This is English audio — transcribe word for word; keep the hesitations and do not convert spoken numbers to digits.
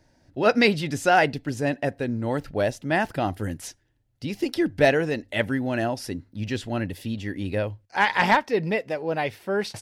What made you decide to present at the Northwest Math Conference? Do you think you're better than everyone else and you just wanted to feed your ego? I, I have to admit that when I first